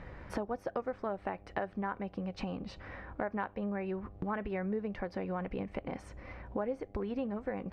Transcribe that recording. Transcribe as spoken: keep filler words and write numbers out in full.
So what's the overflow effect of not making a change, or of not being where you want to be or moving towards where you want to be in fitness? What is it bleeding over into?